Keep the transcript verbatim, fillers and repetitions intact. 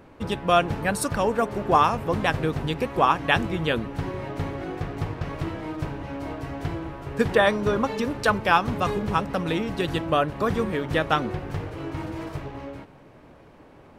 Dịch bệnh, ngành xuất khẩu rau củ quả vẫn đạt được những kết quả đáng ghi nhận. Thực trạng người mắc chứng trầm cảm và khủng hoảng tâm lý do dịch bệnh có dấu hiệu gia tăng.